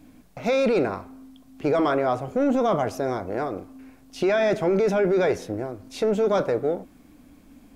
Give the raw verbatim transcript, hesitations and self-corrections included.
해일이나 비가 많이 와서 홍수가 발생하면 지하에 전기 설비가 있으면 침수가 되고